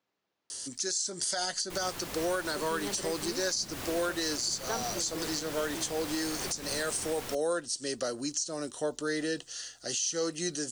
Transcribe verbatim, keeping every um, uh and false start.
Just some facts about the board, and I've already told you this. The board is, uh, some of these I've already told you. It's an Air four board. It's made by Wheatstone Incorporated. I showed you the